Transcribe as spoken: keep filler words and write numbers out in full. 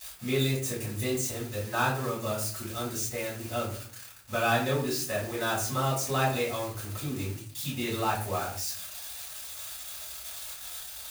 merely to convince him that neither of us could understand the other. But I noticed that when I smiled slightly on concluding, he did likewise.